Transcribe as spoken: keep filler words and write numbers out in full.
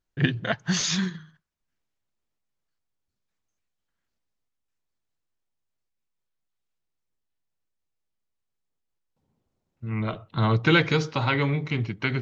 لا، انا قلت لك يا اسطى حاجه ممكن تتاكل